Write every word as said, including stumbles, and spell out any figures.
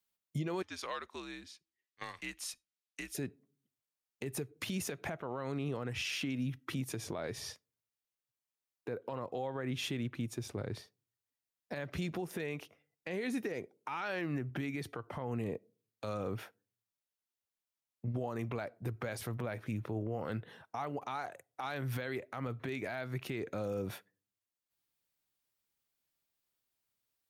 You know what this article is? Uh. It's it's a it's a piece of pepperoni on a shitty pizza slice. That on an already shitty pizza slice. And people think, and here's the thing, I'm the biggest proponent of wanting black the best for black people. Wanting I I I am very I'm a big advocate of